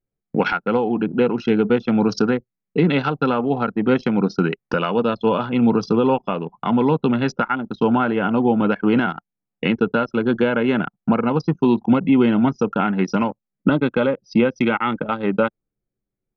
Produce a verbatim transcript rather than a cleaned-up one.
waxa kale oo uu dhigdheer u sheegay beesha mursade in ay hal talaabo u hartay beesha mursade talaabadaas oo ah in mursade loo qaado ama loo tumo heesta calanka Soomaaliya anagoo madaxweynaha inta taas laga gaarayana marnaba si fudud kuma dhiibayna mansabka aan haysano dhanka kale siyaasiga caanka ah ee